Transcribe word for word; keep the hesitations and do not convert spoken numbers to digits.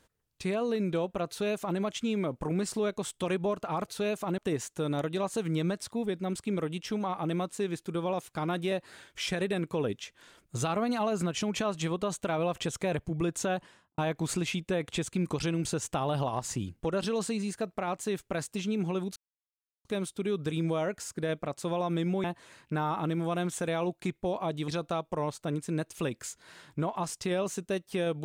Tia Lindo pracuje v animačním průmyslu jako storyboard artist, animatist. Narodila se v Německu vietnamským rodičům a animaci vystudovala v Kanadě v Sheridan College. Zároveň ale značnou část života strávila v České republice a jak uslyšíte, k českým kořenům se stále hlásí. Podařilo se jí získat práci v prestižním hollywoodském studiu DreamWorks, kde pracovala mimo jiné na animovaném seriálu Kipo a divořata pro stanici Netflix. No a Stiel si teď